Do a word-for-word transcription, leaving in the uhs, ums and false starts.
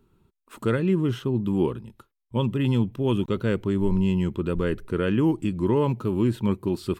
В короли вышел дворник. Он принял позу, какая, по его мнению, подобает королю, и громко высморкался в